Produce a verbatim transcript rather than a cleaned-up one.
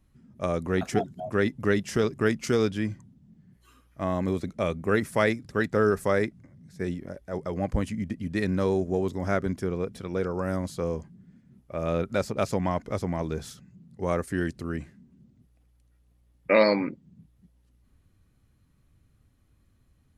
Uh, great, tri great, great, tri great trilogy. Um, it was a, a great fight, great third fight. Say at, at one point you you didn't know what was going to happen to the to the later round, so uh, that's that's on my that's on my list. Wilder Fury three. Um.